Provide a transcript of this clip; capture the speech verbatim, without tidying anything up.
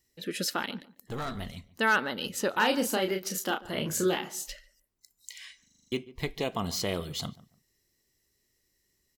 which was fine. There aren't many. There aren't many. So I decided to stop playing Celeste. It picked up on a sale or something.